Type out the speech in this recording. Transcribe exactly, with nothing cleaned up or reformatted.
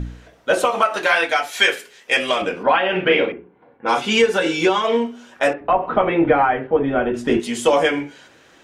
Let's talk about the guy that got fifth in London, Ryan Bailey. Now, he is a young and upcoming guy for the United States. You saw him